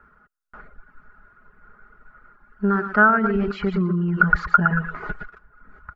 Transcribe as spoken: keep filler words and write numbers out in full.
Наталья Черниговская.